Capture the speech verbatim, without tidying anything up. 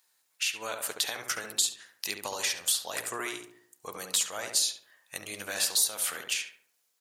She worked for temperance, the abolition of slavery, women's rights, and universal suffrage.